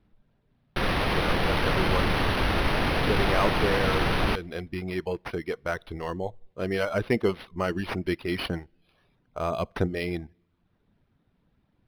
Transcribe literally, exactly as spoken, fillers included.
everyone getting out there and, and being able to get back to normal. I mean, I, I think of my recent vacation uh, up to Maine.